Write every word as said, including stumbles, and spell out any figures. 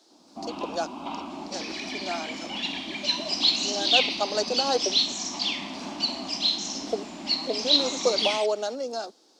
ที่ผมอยากอยากทำงานครับทำงานได้ผมทำอะไรก็ได้ผมผมผมแค่ลืมเปิดวาล์ววันนั้นเองอะ